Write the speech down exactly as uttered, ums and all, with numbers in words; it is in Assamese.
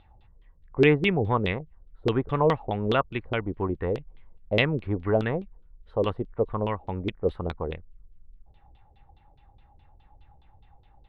ক্ৰেজি মোহনে ছবিখনৰ সংলাপ লিখাৰ বিপৰীতে এম ঘিব্ৰানে চলচ্চিত্ৰখনৰ সংগীত ৰচনা কৰে।